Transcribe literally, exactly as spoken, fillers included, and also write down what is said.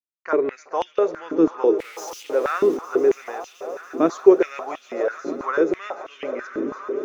Carnestoltes moltes voltes, Nadal de més a més, Pasqua cada vuit dies, Quaresma no vinguis més.